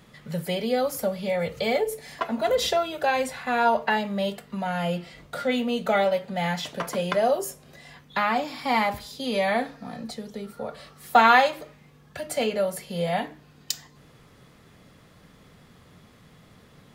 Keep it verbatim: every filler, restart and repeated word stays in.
the video. So here it is. I'm going to show you guys how I make my creamy garlic mashed potatoes. I have here one, two, three, four, five potatoes here.